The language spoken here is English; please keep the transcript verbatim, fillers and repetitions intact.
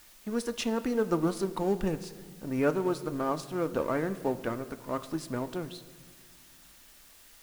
He was the champion of the Wilson coal pits, and the other was the master of the iron folk down at the Croxley smelters.